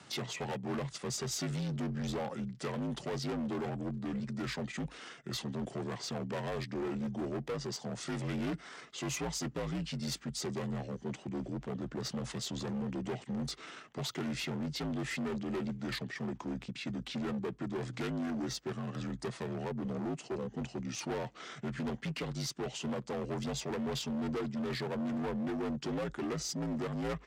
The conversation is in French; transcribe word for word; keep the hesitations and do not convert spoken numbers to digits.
hier soir à Bollaert face à Séville, deux buts à un. Ils terminent troisième de leur groupe de Ligue des Champions et sont donc reversés en barrage de la Ligue Europa. Ça sera en février. Ce soir, c'est Paris qui dispute sa dernière rencontre de groupe en déplacement face aux Allemands de Dortmund. Pour se qualifier en huitième de finale de la Ligue des Champions, les coéquipiers de Kylian Mbappé doivent gagner ou espérer un résultat favorable dans l'autre rencontre du soir. Et puis dans Picardie Sport, ce matin, on revient sur la moisson de médailles du nageur amiénois Mewen Tomac. La semaine dernière,